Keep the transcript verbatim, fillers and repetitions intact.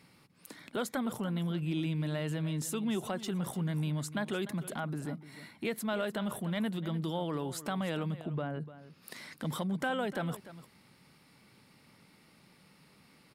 לא סתם מחוננים רגילים, אלא איזה מין סוג מיוחד של מחוננים. אסנת לא התמצאה בזה. היא עצמה לא הייתה מחוננת וגם דרור לא, הוא סתם היה לא מקובל. גם חמותה לא הייתה מחוננת.